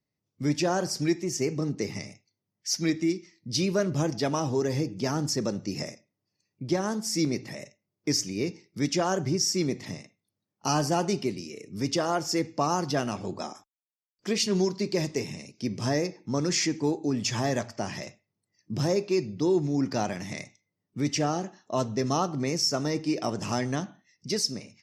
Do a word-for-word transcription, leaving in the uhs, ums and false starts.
विचार स्मृति से बनते हैं। स्मृति जीवन भर जमा हो रहे ज्ञान से बनती है। ज्ञान सीमित है, इसलिए विचार भी सीमित हैं। आजादी के लिए विचार से पार जाना होगा। कृष्णमूर्ति कहते हैं कि भय मनुष्य को उलझाए रखता है। भय के दो मूल कारण हैं, विचार और दिमाग में समय की अवधारणा, जिसमें